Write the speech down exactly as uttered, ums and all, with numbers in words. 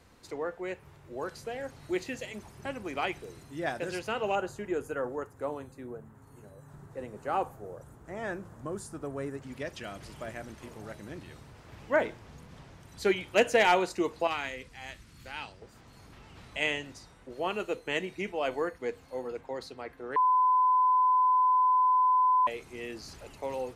to work with works there, which is incredibly likely. Yeah, because there's... there's not a lot of studios that are worth going to and you know getting a job for. And most of the way that you get jobs is by having people recommend you. Right. So you, let's say I was to apply at Valve, and one of the many people I've worked with over the course of my career is a total